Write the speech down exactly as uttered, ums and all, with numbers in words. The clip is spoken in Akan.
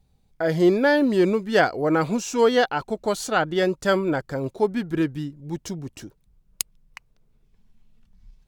Ahinnan mmienu bi a wɔn ahosuo yɛ akokɔ sradeɛ ntam na kanko bibire bi butubutu.